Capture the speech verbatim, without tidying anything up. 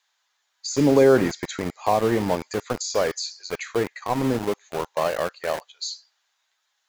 Similarities between pottery among different sites is a trait commonly looked for by archaeologists.